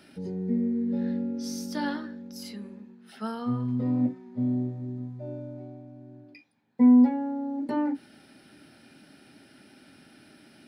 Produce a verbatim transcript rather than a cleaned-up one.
start to fall.